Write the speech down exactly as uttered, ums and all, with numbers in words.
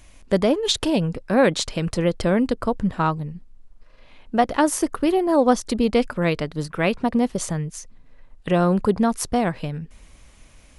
The Danish king urged him to return to Copenhagen. But as the Quirinal was to be decorated with great magnificence, Rome could not spare him.